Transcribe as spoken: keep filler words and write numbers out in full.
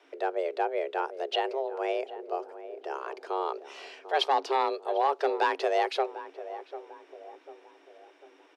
w w w dot the gentle way book dot com. First of all, Tom, welcome back to the Exo.